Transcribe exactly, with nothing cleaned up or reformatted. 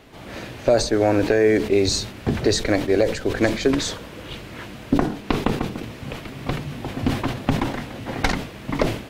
First thing we want to do is disconnect the electrical connections.